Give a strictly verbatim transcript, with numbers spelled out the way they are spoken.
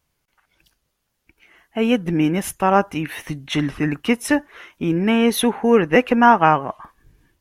Ay administratif teǧǧel telket, yenna-as ukured ad kem-aɣeɣ.